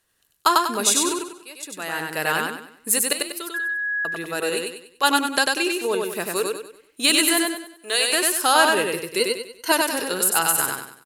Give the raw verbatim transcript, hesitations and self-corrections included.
اکھ مشہوٗر چھُ بیان کران زِ تٔمۍ ژوٚٹ خبرِ ورٲے پنُن تکلیف وول پھٮ۪پھر ییٚلہِ زن نٲیدس ہار رٔٹِتھ تہِ تھر تھر ٲس آسان۔